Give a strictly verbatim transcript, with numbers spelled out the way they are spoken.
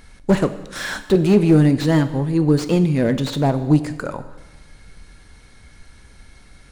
Well, to give you an example, he was in here just about a week ago.